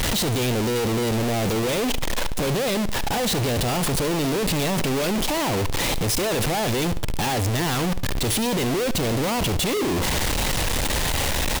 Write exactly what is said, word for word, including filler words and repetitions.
I shall gain a little in another way, for then I shall get off with only looking after one cow, instead of having, as now, to feed and nurture and water too.